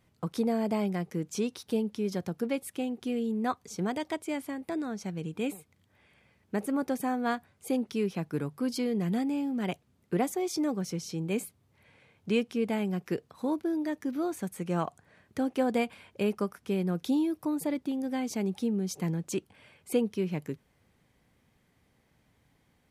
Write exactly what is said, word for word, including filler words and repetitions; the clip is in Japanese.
沖縄大学地域研究所特別研究員の島田克也さんとのおしゃべりです。松本さんはせんきゅうひゃくろくじゅうななねん生まれ、浦添市のご出身です。琉球大学法文学部を卒業、東京で英国系の金融コンサルティング会社に勤務した後、せんきゅうひゃく